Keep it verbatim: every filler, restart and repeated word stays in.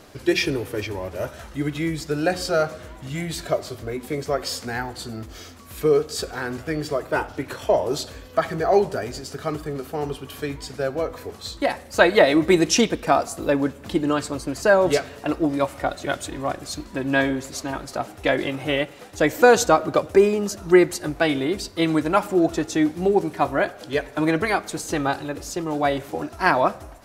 Traditional feijoada, you would use the lesser used cuts of meat, things like snout and foot and things like that, because back in the old days it's the kind of thing that farmers would feed to their workforce. Yeah, so yeah, it would be the cheaper cuts that they would keep the nice ones themselves, yep. and all the offcuts, you're absolutely right, the, the nose, the snout and stuff go in here. So first up, we've got beans, ribs and bay leaves in with enough water to more than cover it. Yep. And we're going to bring it up to a simmer and let it simmer away for an hour.